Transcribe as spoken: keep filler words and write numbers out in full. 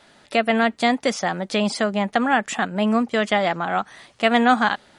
Kavanaugh ကျမ်းသစ္စာမကျိန်ဆိုခင်သမ္မတ Trump မိန့်ခွန်းပြောကြားရာမှာတော့ Kavanaugh ဟာ